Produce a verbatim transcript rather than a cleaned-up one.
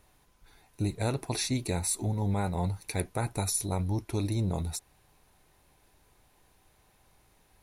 Li elpoŝigas unu manon kaj batas la mutulinon.